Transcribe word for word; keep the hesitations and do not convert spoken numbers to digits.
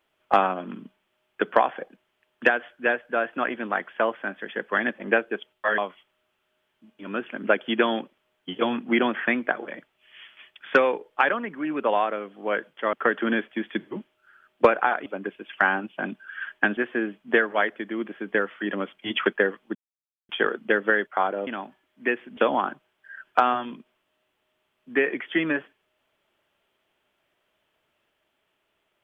um, the profit. That's that's that's not even like self-censorship or anything. That's just part of being a Muslim. Like you don't you don't we don't think that way. So I don't agree with a lot of what cartoonists used to do, but I, even this is France, and, and this is their right to do. This is their freedom of speech, which they're which they're very proud of. You know, this and so on. Um, the extremists